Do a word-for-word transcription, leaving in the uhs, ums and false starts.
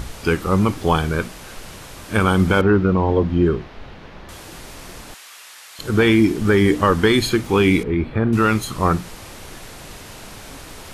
on the planet, and I'm better than all of you. They, they are basically a hindrance on